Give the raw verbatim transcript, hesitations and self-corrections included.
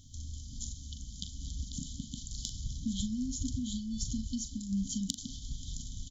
Пожалуйста, пожалуйста, исполните.